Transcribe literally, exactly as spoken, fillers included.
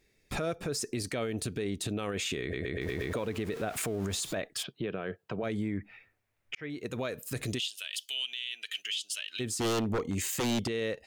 purpose is going to be to nourish you. You've got to give it that full respect. You know, the way you treat it, the way the conditions that it's born in, the conditions that it lives in, what you feed it,